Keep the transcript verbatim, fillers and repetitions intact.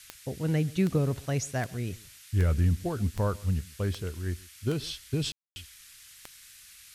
but when they do go to place that wreath. Yeah, the important part when you place that wreath, this this